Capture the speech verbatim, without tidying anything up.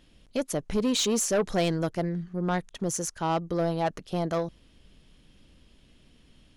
"It's a pity she's so plain-looking," remarked Missus Cobb, blowing out the candle.